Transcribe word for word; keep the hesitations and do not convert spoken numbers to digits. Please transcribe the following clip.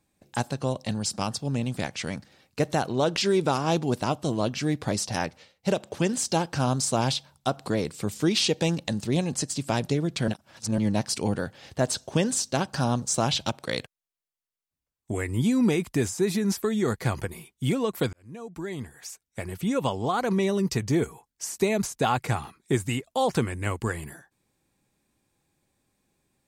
ethical, and responsible manufacturing. Get that luxury vibe without the luxury price tag. Hit up quince.com slash upgrade for free shipping and three sixty-five day return on your next order. That's quince.com slash upgrade. When you make decisions for your company, you look for the no-brainers. And if you have a lot of mailing to do, Stamps dot com is the ultimate no-brainer.